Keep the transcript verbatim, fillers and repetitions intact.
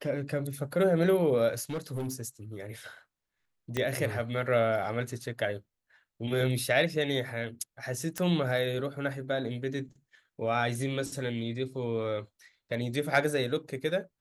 ك- كانوا بيفكروا يعملوا سمارت هوم سيستم يعني. دي اخر اه. حب مره عملت تشيك عليهم. ومش عارف يعني ح- حسيتهم هيروحوا ناحيه بقى الامبيدد، وعايزين مثلا يضيفوا، كان يضيفوا حاجه زي لوك كده.